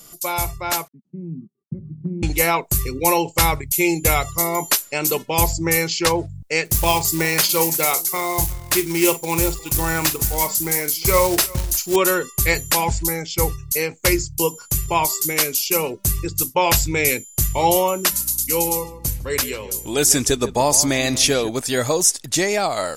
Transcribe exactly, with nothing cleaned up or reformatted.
five five The King. Check The King out at one oh five the king dot com and The Boss Man Show at boss man show dot com. Hit me up on Instagram, The Boss Man Show, Twitter at Boss Man Show, and Facebook, Boss Man Show. It's The Boss Man on your radio. Listen to The Boss Man Show with your host, J R